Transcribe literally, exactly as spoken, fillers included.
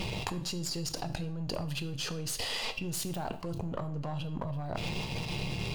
which is just a payment of your choice. You'll see that button on the bottom of our